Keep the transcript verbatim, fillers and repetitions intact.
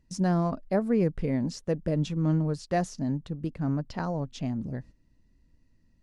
now every appearance that Benjamin was destined to become a tallow chandler.